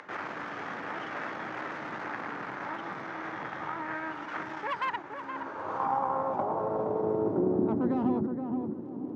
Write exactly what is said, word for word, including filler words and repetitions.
I forgot how